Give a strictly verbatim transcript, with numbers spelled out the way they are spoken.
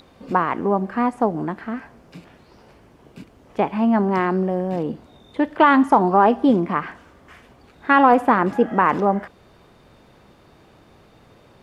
บาทรวมค่าส่งนะคะจัดให้งามๆเลยชุดกลางสองร้อยกิ่งค่ะห้าร้อยสามสิบบาทรวม